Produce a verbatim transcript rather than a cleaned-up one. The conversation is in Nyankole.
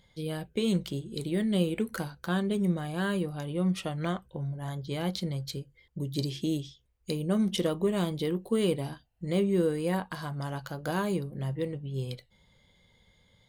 ya pinki eriyo neyiruka kandi enyuma yaayo hariyo omushana omu rangi ya kinekye gugiri haihi. Eine omukira gw'erangi erikwera n'ebyoya aha maraka gaayo nabyo nibyera.